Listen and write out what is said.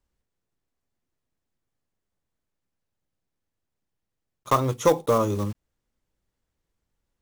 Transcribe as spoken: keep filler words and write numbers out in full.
Kanka çok daha iyi olur.